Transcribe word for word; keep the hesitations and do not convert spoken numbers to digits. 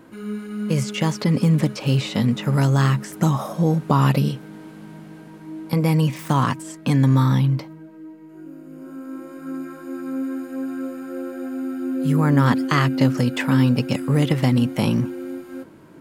is just an invitation to relax the whole body and any thoughts in the mind. You are not actively trying to get rid of anything.